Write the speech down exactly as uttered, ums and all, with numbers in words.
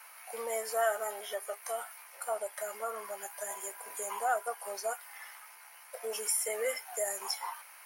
ku meza, arangije afata ka gatambaro mbona atangiye kugenda agakoza ku bisebe byanjye.